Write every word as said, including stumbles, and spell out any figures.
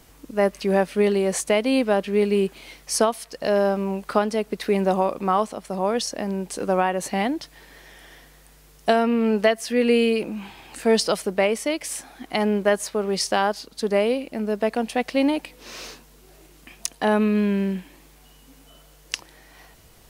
that you have really a steady but really soft um, contact between the ho mouth of the horse and the rider's hand. Um, that's really first of the basics, and that's what we start today in the Back on Track clinic. Um,